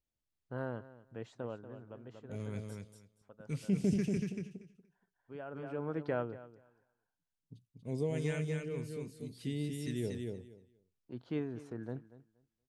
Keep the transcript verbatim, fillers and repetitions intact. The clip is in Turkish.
Ha, beşte vardı değil mi? Ben beş yere Evet. takıldım. Kafa derslerden. Bu yardımcı olmadı ki abi. O zaman yardımcı olsun. ikiyi siliyorum. iki sildin.